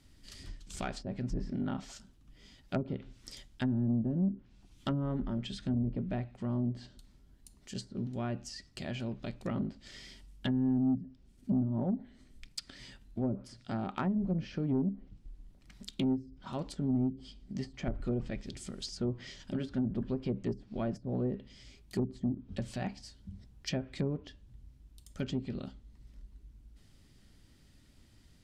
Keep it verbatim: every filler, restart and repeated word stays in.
Five seconds is enough. Okay, and then um, I'm just gonna make a background, just a white casual background. And now what uh, I'm gonna show you is how to make this trap code effect at first. So I'm just going to duplicate this white solid, go to effect, trap code particular.